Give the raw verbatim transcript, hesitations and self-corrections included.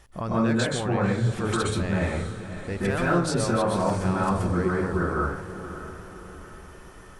On the, On the next, next morning, morning, the first of May, they, they found themselves off the mouth of a great river.